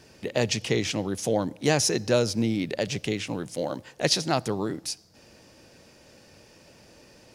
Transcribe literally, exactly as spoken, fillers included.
educational reform. Yes, it does need educational reform. That's just not the root.